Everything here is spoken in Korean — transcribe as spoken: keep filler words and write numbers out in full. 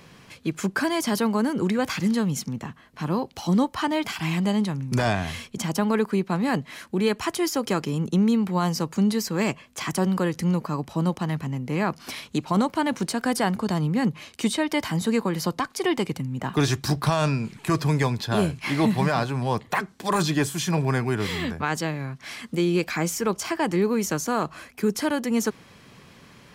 이 북한의 자전거는 우리와 다른 점이 있습니다. 바로 번호판을 달아야 한다는 점입니다. 네. 이 자전거를 구입하면 우리의 파출소 격인 인민보안소 분주소에 자전거를 등록하고 번호판을 받는데요. 이 번호판을 부착하지 않고 다니면 규찰대 단속에 걸려서 딱지를 대게 됩니다. 그렇지. 북한 교통경찰. 예. 이거 보면 아주 뭐 딱 부러지게 수신호 보내고 이러던데. 맞아요. 근데 이게 갈수록 차가 늘고 있어서 교차로 등에서